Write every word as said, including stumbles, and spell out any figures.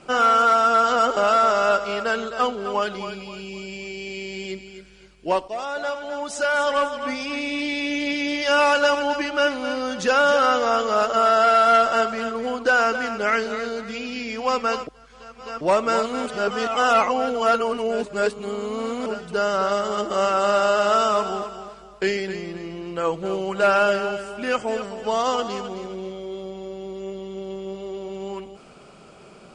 الأولين وقال موسى ربي أعلم بمن جاء بالهدى من عندي ومن ومن تبعه ولنفسد الدار إنه لا يفلح الظالمون.